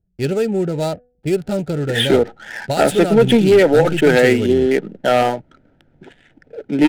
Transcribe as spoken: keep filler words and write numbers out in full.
ఇరవై మూడవ తీర్థంకరుడైన